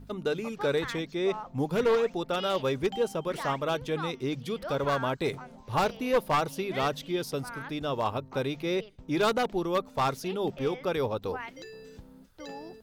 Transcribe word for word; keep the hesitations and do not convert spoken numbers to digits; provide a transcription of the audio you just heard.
દલીલ કરે છે કે મુઘલોએ પોતાના વૈવિધ્યસભર સામ્રાજ્યને એકજૂથ કરવા માટે ભારતીય ફારસી રાજકીય સંસ્કૃતિના વાહક તરીકે ઇરાદાપૂર્વક ફારસીનો ઉપયોગ કર્યો હતો.